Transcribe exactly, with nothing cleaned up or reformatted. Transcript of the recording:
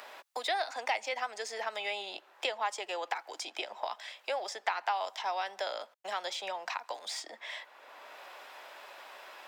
我觉得很感谢他们，就是他们愿意电话借给我打国际电话，因为我是打到台湾的银行的信用卡公司。